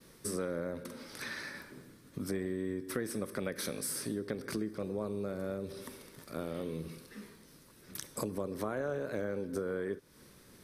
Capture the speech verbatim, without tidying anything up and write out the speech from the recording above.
Uh, the tracing of connections. You can click on one uh, um, on one wire and uh, it